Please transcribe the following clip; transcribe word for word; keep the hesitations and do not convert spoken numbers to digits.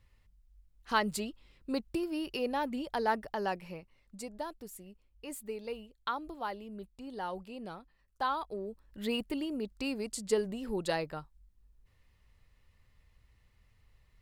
ਹਾਂਜੀ ਮਿੱਟੀ ਵੀ ਇਹਨਾਂ ਦੀ ਅਲੱਗ ਅਲੱਗ ਹੈ ਜਿੱਦਾਂ ਤੁਸੀਂ ਇਸ ਦੇ ਲਈ ਅੰਬ ਵਾਲੀ ਮਿੱਟੀ ਲਾਓਗੇ ਨਾ ਤਾਂ ਉਹ ਰੇਤਲੀ ਮਿੱਟੀ ਵਿੱਚ ਜਲਦੀ ਹੋ ਜਾਏਗਾ।